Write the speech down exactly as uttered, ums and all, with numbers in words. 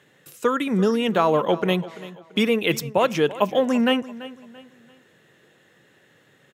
thirty million dollars opening, beating its budget of only nine.